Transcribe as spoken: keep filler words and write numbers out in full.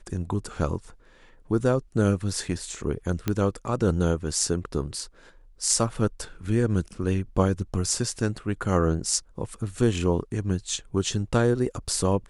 in good health, without nervous history and without other nervous symptoms, suffered vehemently by the persistent recurrence of a visual image which entirely absorbed